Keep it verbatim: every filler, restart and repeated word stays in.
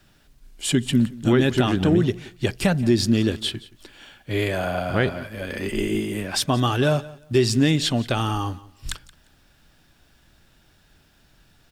Ceux que tu me donnais oui, tantôt, il y a quatre Disney là-dessus. Et, euh, oui. et à ce moment-là, Disney sont en...